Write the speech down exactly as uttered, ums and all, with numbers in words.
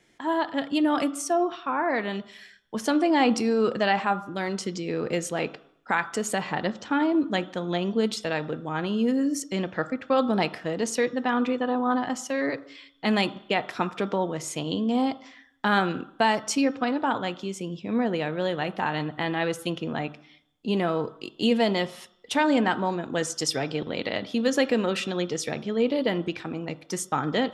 Uh, uh, you know, it's so hard. And well, something I do that I have learned to do is like practice ahead of time, like the language that I would want to use in a perfect world when I could assert the boundary that I want to assert and like get comfortable with saying it. Um, but to your point about like using humorly, I really like that. And, and I was thinking like, you know, even if Charlie in that moment was dysregulated, he was like emotionally dysregulated and becoming like despondent